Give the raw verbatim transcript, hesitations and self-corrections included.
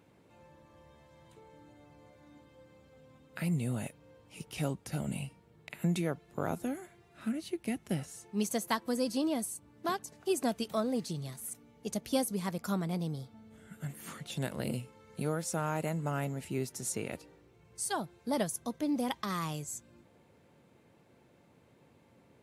I knew it. He killed Tony. And your brother? How did you get this? Mister Stark was a genius, but he's not the only genius. It appears we have a common enemy. Unfortunately, your side and mine refuse to see it. So, let us open their eyes.